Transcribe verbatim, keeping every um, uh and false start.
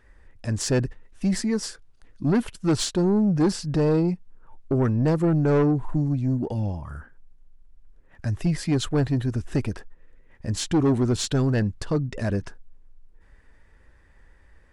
and said, Theseus, lift the stone this day, or never know who you are. And Theseus went into the thicket, and stood over the stone, and tugged at it.